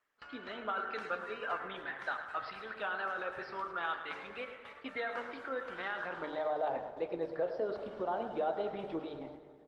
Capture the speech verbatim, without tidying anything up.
उसकी नई मालकिन बन गई अवनी मेहता। अब सीरियल के आने वाले एपिसोड में आप देखेंगे कि दयावंती को एक नया घर मिलने वाला है, लेकिन इस घर से उसकी पुरानी यादें भी जुड़ी हैं।